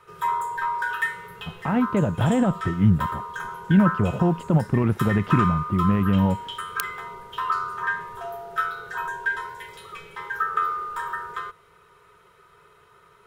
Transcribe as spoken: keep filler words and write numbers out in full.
相手が誰だっていいんだと。猪木はほうきともプロレスができるなんていう名言を